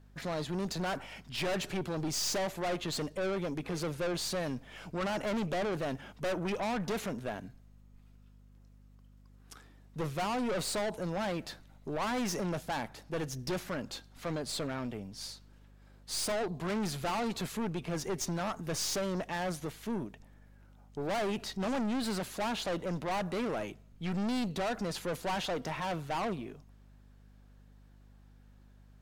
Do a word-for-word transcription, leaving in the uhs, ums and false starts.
We need to not judge people and be self-righteous and arrogant because of their sin. We're not any better than, but we are different than. The value of salt and light lies in the fact that it's different from its surroundings. Salt brings value to food because it's not the same as the food. Light, no one uses a flashlight in broad daylight. You need darkness for a flashlight to have value.